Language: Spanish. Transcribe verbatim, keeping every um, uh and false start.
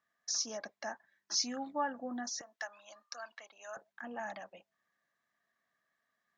cierta si hubo algún asentamiento anterior al árabe.